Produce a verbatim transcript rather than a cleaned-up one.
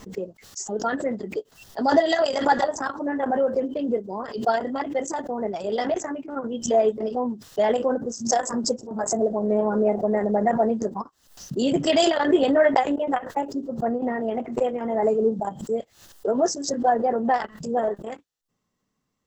Confident இருக்கு. முதல்ல எதை பார்த்தாலும் சாப்பிடணுன்ற மாதிரி ஒரு டெம்ப்டிங் இருக்கும். இப்ப அது மாதிரி பெருசா தோணல. எல்லாமே சமைக்கணும் வீட்டுல. இத்தனைக்கும் வேலைக்கு ஒண்ணு புதுசு புதுசா சமைச்சிட்டு இருக்கோம். பசங்களுக்கு ஒண்ணு, மாமியார் பொண்ணு, அந்த மாதிரிதான் பண்ணிட்டு இருக்கோம். இதுக்கிடையில வந்து என்னோட டைமையும் கரெக்டா கீப் பண்ணி நான் எனக்கு தேவையான வேலைகளையும் பார்த்துட்டு ரொம்ப சுறுசுறுப்பா இருக்கேன், ரொம்ப ஆக்டிவா இருக்கேன்.